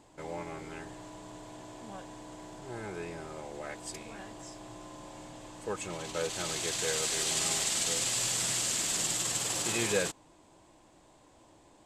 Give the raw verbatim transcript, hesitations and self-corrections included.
The one on there. What? Uh, the, you know, the waxy. Wax. Fortunately, by the time we get there, it'll be one off. But you do that.